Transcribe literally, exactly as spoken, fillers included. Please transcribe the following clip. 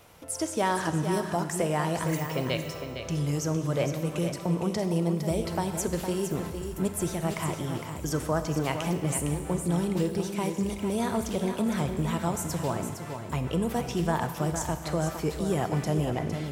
Letztes Jahr haben wir Box A I angekündigt. Die Lösung wurde entwickelt, um Unternehmen weltweit zu befähigen, mit sicherer K I, sofortigen Erkenntnissen und neuen Möglichkeiten, mehr aus ihren Inhalten herauszuholen. Ein innovativer Erfolgsfaktor für Ihr Unternehmen.